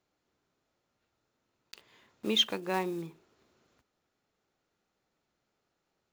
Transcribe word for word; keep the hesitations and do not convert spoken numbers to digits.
мишка гамми